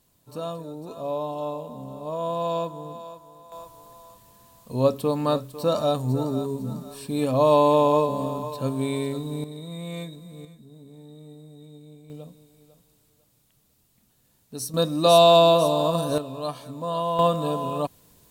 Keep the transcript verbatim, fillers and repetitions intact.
وتمتعه فيها طويلا. بسم الله الرحمن الرحيم.